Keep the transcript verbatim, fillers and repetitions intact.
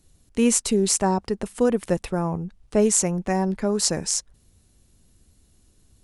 These two stopped at the foot of the throne, facing Thancosus.